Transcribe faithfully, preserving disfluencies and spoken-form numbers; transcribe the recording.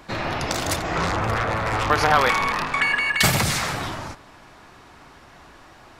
Where's the heli?